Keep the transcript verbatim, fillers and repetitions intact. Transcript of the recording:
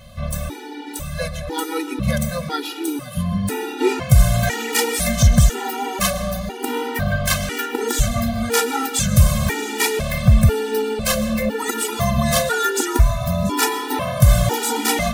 Let you all know you can't feel my shoes.